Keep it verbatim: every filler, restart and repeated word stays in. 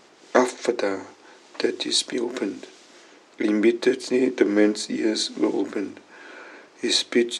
After that is be opened. Immediately the man's ears were opened. His speech